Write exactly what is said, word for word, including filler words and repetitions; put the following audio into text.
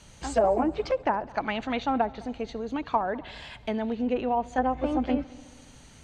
Okay. So why don't you take that? It's got my information on the back just in case you lose my card, and then we can get you all set up with Thank something you.